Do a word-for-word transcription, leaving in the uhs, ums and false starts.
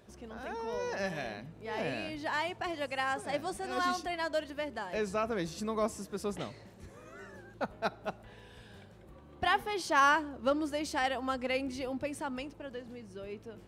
Que não tem ah, como, né? E aí, é. já, aí perde a graça. É. Aí você não a é gente... um treinador de verdade. Exatamente, a gente não gosta dessas pessoas, não. Pra fechar, vamos deixar uma grande, um pensamento para dois mil e dezoito.